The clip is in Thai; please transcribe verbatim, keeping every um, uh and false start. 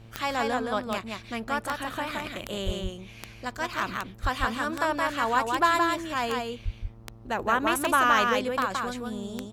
ไข้เราเริ่มลดเนี่ยมันก็จะค่อยๆหายไปเองแล้วก็ถามขอถามเพิ่มเติมนะคะว่าที่บ้านมีใครแบบว่าไม่สบายด้วยหรือเปล่าช่วงนี้